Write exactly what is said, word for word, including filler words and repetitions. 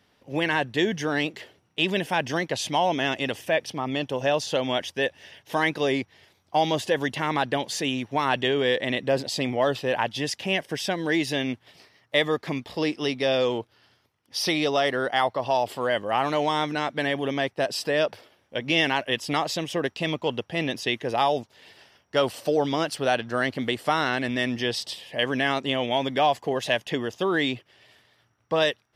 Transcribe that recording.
when I do drink, even if I drink a small amount, it affects my mental health so much that, frankly, almost every time I don't see why I do it and it doesn't seem worth it. I just can't, for some reason, ever completely go, see you later, alcohol forever. I don't know why I've not been able to make that step. Again, I, it's not some sort of chemical dependency, because I'll go four months without a drink and be fine, and then just every now, you know, on the golf course have two or three. But